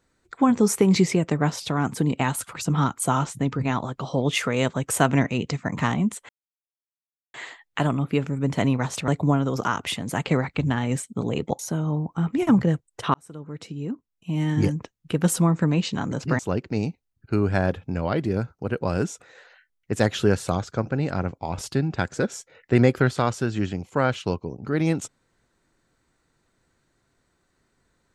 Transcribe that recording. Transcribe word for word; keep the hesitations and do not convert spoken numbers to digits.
One of those things you see at the restaurants when you ask for some hot sauce and they bring out like a whole tray of like seven or eight different kinds. I don't know if you've ever been to any restaurant, like one of those options. I can recognize the label. So um, yeah, I'm going to toss it over to you and yeah. give us some more information on this brand. It's like me, who had no idea what it was. It's actually a sauce company out of Austin, Texas. They make their sauces using fresh local ingredients.